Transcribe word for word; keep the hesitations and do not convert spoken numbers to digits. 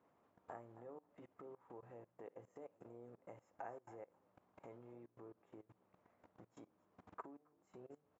I know people who have the exact name as Isaac Henry Burkill, Jit Koon Ch'ng,